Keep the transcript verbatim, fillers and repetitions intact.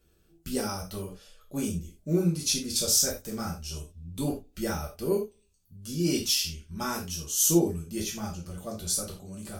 doppiato, quindi undici diciassette maggio doppiato, dieci maggio, solo dieci maggio per quanto è stato comunicato